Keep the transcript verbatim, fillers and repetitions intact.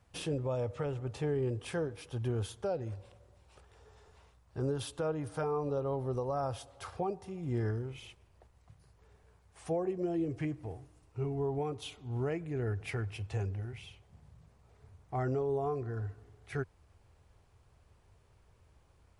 by a Presbyterian church to do a study. And this study found that over the last twenty years, forty million people who were once regular church attenders are no longer church.